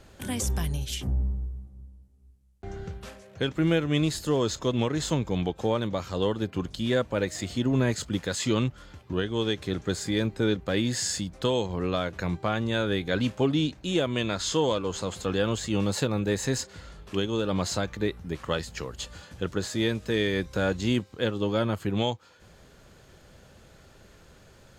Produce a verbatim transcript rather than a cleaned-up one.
Spanish. El primer ministro Scott Morrison convocó al embajador de Turquía para exigir una explicación luego de que el presidente del país citó la campaña de Galípoli y amenazó a los australianos y neozelandeses luego de la masacre de Christchurch. El presidente Tayyip Erdogan afirmó